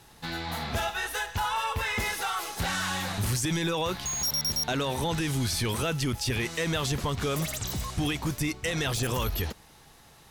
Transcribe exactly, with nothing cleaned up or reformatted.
Vous aimez le rock ? Alors rendez-vous sur radio tiret m r g point com pour écouter M R G Rock.